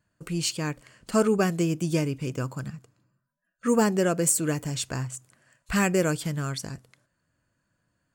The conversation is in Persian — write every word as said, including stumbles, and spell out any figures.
پیش کرد تا روبنده دیگری پیدا کند. روبنده را به صورتش بست. پرده را کنار زد.